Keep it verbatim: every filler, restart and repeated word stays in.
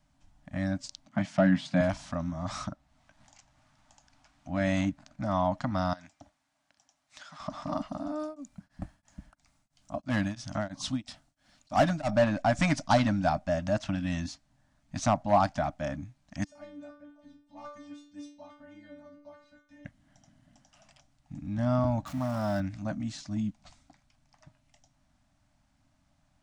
And it's my fire staff from, uh... Wait, no, come on. Oh, there it is. Alright, sweet. So item.bed, I think it's item.bed, that's what it is. It's not block.bed. It's item.bed, because block is just this block right here, and the other block is right there. No, come on, let me sleep.